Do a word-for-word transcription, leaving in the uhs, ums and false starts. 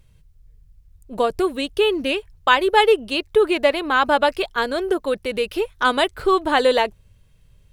গত উইকেণ্ডে পারিবারিক গেট টুগেদারে মা বাবাকে আনন্দ করতে দেখে আমার খুব ভালো লাগছে।